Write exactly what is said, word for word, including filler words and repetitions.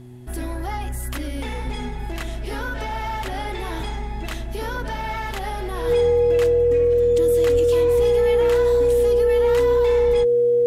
Don't waste it. You better not. You better not. Don't think you can figure it out. Figure it out.